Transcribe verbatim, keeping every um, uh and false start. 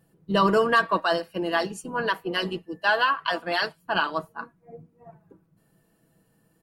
Logró una Copa del Generalísimo en la final disputada al Real Zaragoza.